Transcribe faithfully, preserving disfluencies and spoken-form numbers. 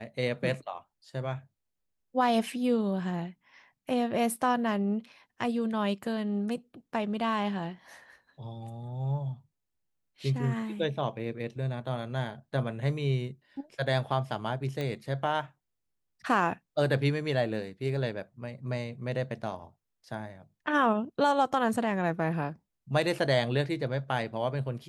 เอ เอฟ เอส เหรอใช่ป่ะ วาย เอฟ ยู ค่ะ เอ เอฟ เอส ตอนนั้นอายุน้อยเกินไม่ไปไม่ได้ค่ะอ๋อจใช่ริงๆพี่เคยสอบ เอ เอฟ เอส ด้วยนะตอนนั้นน่ะแต่มันให้มีแสดงความสามารถพิเศษใช่ป่ะค่ะเออแต่พี่ไม่มีอะไรเลยพี่ก็เลยแบบไม่ไม่ไม่ได้ไปต่อใช่ครับอ้าวเราเราตอนนั้นแสดงอะไรไปคะไม่ได้แสดงเลือกที่จะไม่ไปเพราะว่าเป็นคนขี้